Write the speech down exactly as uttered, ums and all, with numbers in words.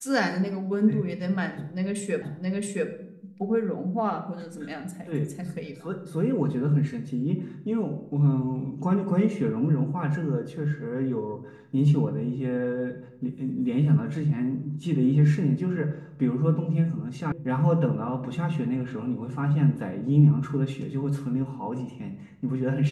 自然的那个温度也得满足那个雪那个雪不会融化或者怎么样才对，才可以吧？所以所以我觉得很神奇，因因为我嗯，关于关于雪融不融化这个，确实有引起我的一些联联想到之前记得一些事情，就是比如说冬天可能下，然后等到不下雪那个时候，你会发现在阴凉处的雪就会存留好几天，你不觉得很？